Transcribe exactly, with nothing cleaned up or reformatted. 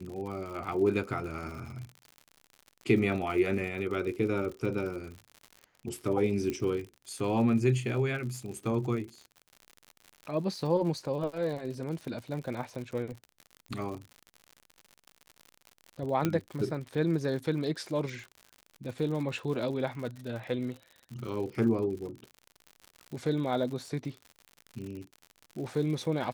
إن هو عوّدك على كيميا معيّنة يعني، بعد كده ابتدى مستواه ينزل شوية، بس هو ما نزلش أوي يعني، بس مستواه كويس. اه بس هو مستواه يعني زمان في الافلام كان احسن شويه. آه. طب وعندك مثلا فيلم زي فيلم اكس لارج، ده فيلم مشهور قوي لاحمد حلمي، آه، وحلو أوي برضه. وفيلم على جثتي، إمم. وفيلم صنع